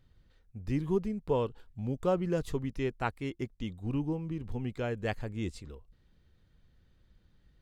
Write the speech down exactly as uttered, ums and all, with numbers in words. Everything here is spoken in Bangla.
দীর্ঘদিন পর ‘মুকাবিলা’ ছবিতে তাকে একটি গুরুগম্ভীর ভূমিকায় দেখা গিয়েছিল।